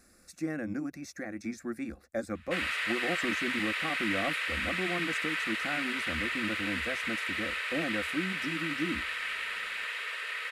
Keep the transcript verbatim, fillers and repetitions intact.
Gen Annuity Strategies revealed. As a bonus, we'll also send you a copy of The Number One Mistakes Retirees Are Making with Their Investments Today and a free D V D.